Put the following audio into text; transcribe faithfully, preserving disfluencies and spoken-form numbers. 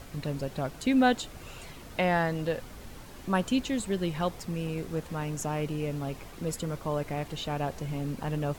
Sometimes I talk too much. And my teachers really helped me with my anxiety, and like Mister McCulloch, I have to shout out to him. I don't know if